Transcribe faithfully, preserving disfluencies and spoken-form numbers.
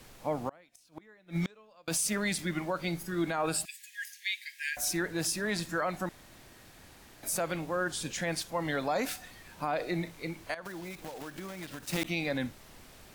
All right, so we are in the middle of a series we've been working through now. This is the fourth week of that ser- this series. If you're unfamiliar, seven words to transform your life. Uh, in, in every week, what we're doing is we're taking an